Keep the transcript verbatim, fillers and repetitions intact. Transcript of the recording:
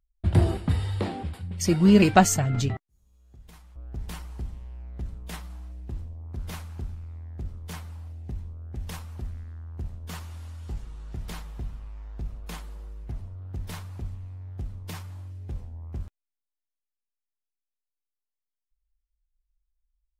Seguire i passaggi.